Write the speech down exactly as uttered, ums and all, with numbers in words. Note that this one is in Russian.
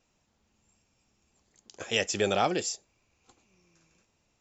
а я тебе нравлюсь